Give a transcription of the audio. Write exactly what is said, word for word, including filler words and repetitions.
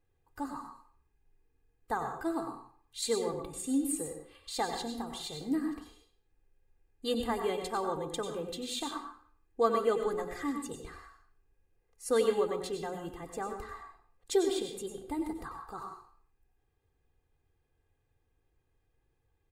告。祷告是我们的心思上升到神那里，因他远超我们众人之上，我们又不能看见他，所以我们只能与他交谈，这是简单的祷告。